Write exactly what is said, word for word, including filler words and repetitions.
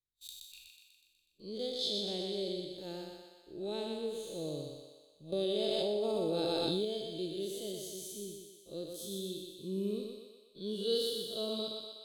Bole owawa ye degree Celsius oti mu nzo sutoma